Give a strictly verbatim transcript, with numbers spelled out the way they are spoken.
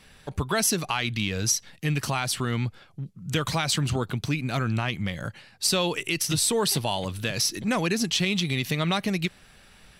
progressive ideas in the classroom, their classrooms were a complete and utter nightmare. So it's the source of all of this. No, it isn't changing anything. I'm not going to give